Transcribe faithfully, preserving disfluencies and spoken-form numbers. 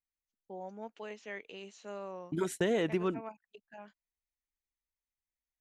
¿Cómo puede ser eso? No sé, La tipo, cosa más rica.